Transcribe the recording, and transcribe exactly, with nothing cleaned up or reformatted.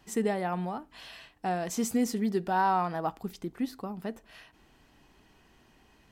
c'est derrière moi. Euh, si ce n'est celui de ne pas en avoir profité plus, quoi, en fait.